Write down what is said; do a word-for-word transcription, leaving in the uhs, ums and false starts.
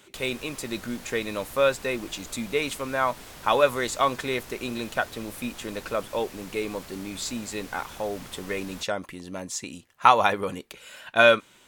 Kane into the group training on Thursday, which is two days from now. However, it's unclear if the England captain will feature in the club's opening game of the new season at home to reigning champions Man City. How ironic. Um,